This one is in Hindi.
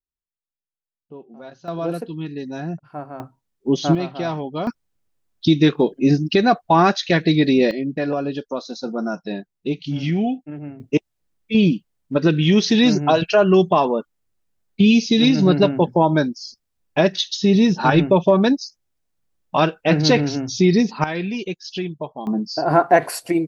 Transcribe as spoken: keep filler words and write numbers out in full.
तो हाँ, वैसा वाला वैसे। तुम्हें लेना है। हाँ हाँ हाँ उसमें हाँ क्या हाँ होगा कि देखो इनके ना पांच कैटेगरी है इंटेल वाले जो प्रोसेसर बनाते हैं। एक हम्म यू, हम्म हम्म एक पी मतलब you series hmm ultra low power, T hmm series हम्म मतलब हम्म परफॉर्मेंस, एच सीरीज हाई हम्म परफॉर्मेंस और हम्म एच हम्म हम्म, एक्स हम्म। Series highly extreme performance. हाँ, एक्सट्रीम